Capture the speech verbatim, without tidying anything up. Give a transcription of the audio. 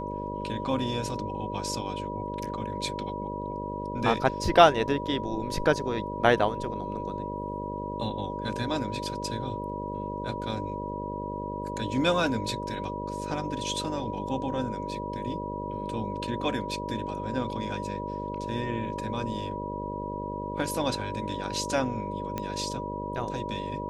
길거리에서도 먹어봤어가지고 길거리 음식도 막 먹고. 근데 아 같이 간 애들끼리 뭐 음식 가지고 말 나온 적은 없는 거네. 어어 그냥 대만 음식 자체가 음. 약간 그러니까 유명한 음식들 막 사람들이 추천하고 먹어보라는 음식들이 음. 좀 길거리 음식들이 많아. 왜냐면 거기가 이제 제일 대만이 활성화 잘 된 게 야시장이거든. 야시장 어. 타이베이에.